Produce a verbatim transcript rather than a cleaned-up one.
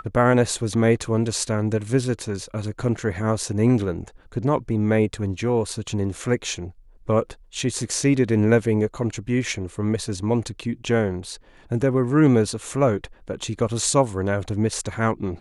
The Baroness was made to understand that visitors at a country house in England could not be made to endure such an infliction, but she succeeded in levying a contribution from Missus Montacute Jones, and there were rumours afloat that she got a sovereign out of Mister Houghton.